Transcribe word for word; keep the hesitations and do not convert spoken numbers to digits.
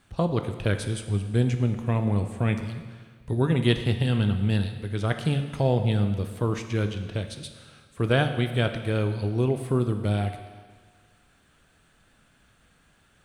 public of Texas was Benjamin Cromwell Franklin, but we're going to get him in a minute because I can't call him the first judge in Texas. For that, we've got to go a little further back